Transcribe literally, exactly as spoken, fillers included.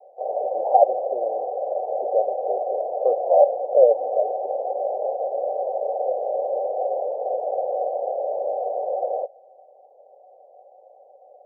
If you haven't seen the demonstration, first of all, everybody should.